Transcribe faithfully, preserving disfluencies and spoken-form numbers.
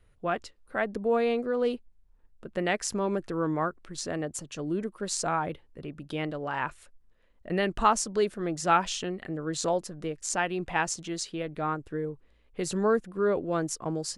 "What?" cried the boy angrily. But the next moment the remark presented such a ludicrous side that he began to laugh. And then, possibly from exhaustion and the result of the exciting passages he had gone through, his mirth grew at once almost